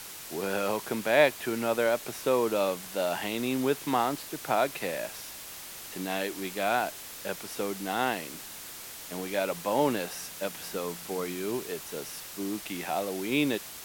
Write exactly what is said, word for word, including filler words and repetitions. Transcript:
Welcome back to another episode of the Hanging with Monster podcast. Tonight we got episode nine, and we got a bonus episode for you. It's a spooky Halloween